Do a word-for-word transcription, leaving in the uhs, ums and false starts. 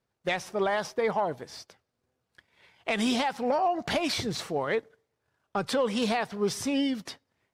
That's the last day harvest. And he hath long patience for it, until he hath received